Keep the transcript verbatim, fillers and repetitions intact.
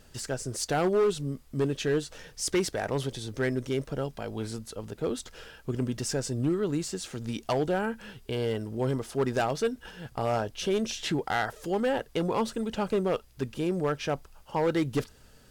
discussing Star Wars Miniatures Space Battles, which is a brand new game put out by Wizards of the Coast. We're going to be discussing new releases for the Eldar and Warhammer forty thousand, uh, change to our format, and we're also going to be talking about the Game Workshop Holiday Gift.